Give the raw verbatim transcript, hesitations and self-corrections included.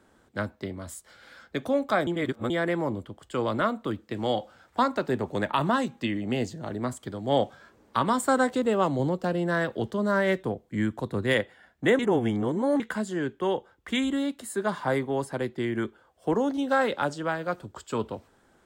なっています。で、今回見えるバニラレモンの特徴は何といっても、パンダといえばこうね、甘いっていうイメージがありますけども、甘さだけでは物足りない大人へということで、レモンにのの果汁とピールエキスが配合されているほろ苦い味わいが特徴と